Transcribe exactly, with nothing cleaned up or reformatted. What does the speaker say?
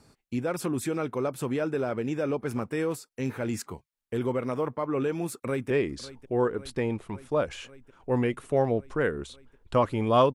y dar solución al colapso vial de la avenida López Mateos, en Jalisco. El gobernador Pablo Lemus reiteró, or abstain from flesh, or make formal prayers, talking loud